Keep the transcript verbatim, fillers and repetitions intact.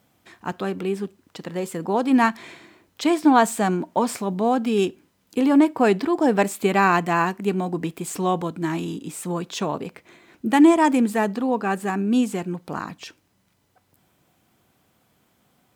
a to je blizu četrdeset godina, čeznula sam o slobodi ili o nekoj drugoj vrsti rada gdje mogu biti slobodna i, i svoj čovjek. Da ne radim za drugoga za mizernu plaću.